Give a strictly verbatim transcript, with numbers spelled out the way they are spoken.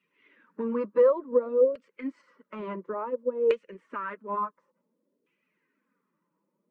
When we build roads and, and driveways and sidewalks,